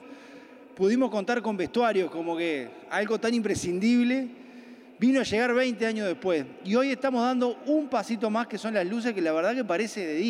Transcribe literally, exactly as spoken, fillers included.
pudimos contar con vestuarios, como que algo tan imprescindible, vino a llegar veinte años después. Y hoy estamos dando un pasito más, que son las luces, que la verdad que parece de día.